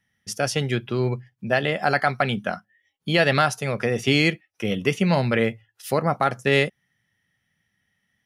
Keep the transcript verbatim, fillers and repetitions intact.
estás en YouTube, dale a la campanita. Y además tengo que decir que El Décimo Hombre forma parte